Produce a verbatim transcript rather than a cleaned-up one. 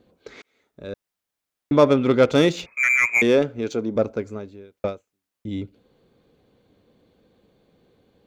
Niebawem druga część, jeżeli Bartek znajdzie czas i